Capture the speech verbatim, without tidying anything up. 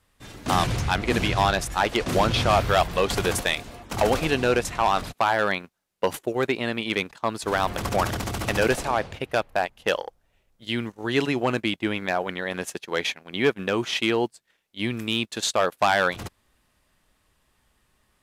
Um, I'm going to be honest, I get one shot throughout most of this thing. I want you to notice how I'm firing before the enemy even comes around the corner. And notice how I pick up that kill. You really want to be doing that when you're in this situation. When you have no shields, you need to start firing